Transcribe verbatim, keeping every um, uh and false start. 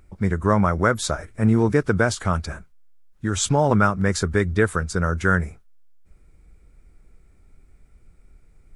me to grow my website and you will get the best content. Your small amount makes a big difference in our journey.